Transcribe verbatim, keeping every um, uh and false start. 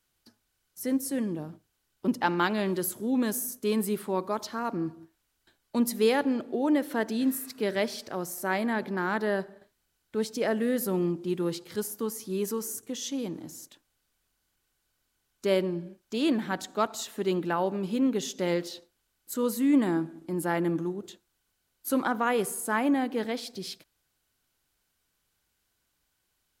sind Sünder und ermangeln des Ruhmes, den sie vor Gott haben, und werden ohne Verdienst gerecht aus seiner Gnade durch die Erlösung, die durch Christus Jesus geschehen ist. Denn den hat Gott für den Glauben hingestellt, zur Sühne in seinem Blut, zum Erweis seiner Gerechtigkeit.